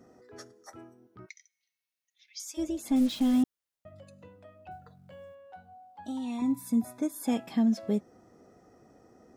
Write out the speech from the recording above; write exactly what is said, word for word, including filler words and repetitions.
For Susie Sunshine. And since this set comes with